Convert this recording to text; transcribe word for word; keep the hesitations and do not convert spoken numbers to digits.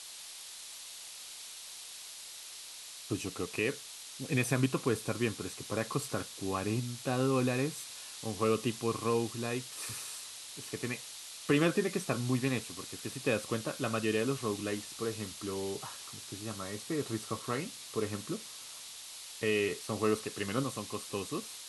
Pues yo creo que en ese ámbito puede estar bien, pero es que para costar cuarenta dólares un juego tipo roguelike, es que tiene... Primero tiene que estar muy bien hecho, porque es que si te das cuenta, la mayoría de los roguelikes, por ejemplo, ¿cómo es que se llama este? Risk of Rain, por ejemplo, eh, son juegos que primero no son costosos,